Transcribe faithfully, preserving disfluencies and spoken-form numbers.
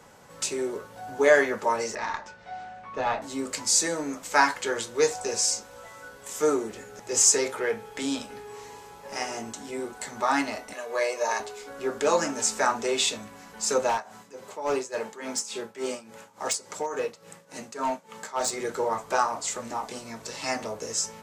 to where your body's at. That you consume factors with this food, this sacred being, and you combine it in a way that you're building this foundation so that the qualities that it brings to your being are supported and don't cause you to go off balance from not being able to handle this